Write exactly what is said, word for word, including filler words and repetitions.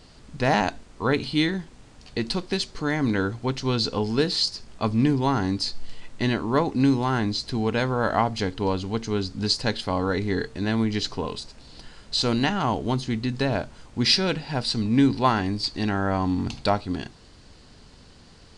that right here, it took this parameter, which was a list of new lines, and it wrote new lines to whatever our object was, which was this text file right here, and then we just closed. So now once we did that, we should have some new lines in our um, document.